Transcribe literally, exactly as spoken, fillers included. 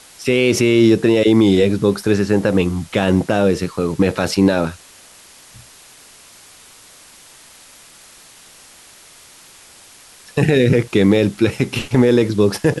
Sí, sí, yo tenía ahí mi Xbox trescientos sesenta, me encantaba ese juego, me fascinaba. Quemé el Play, quemé el Xbox.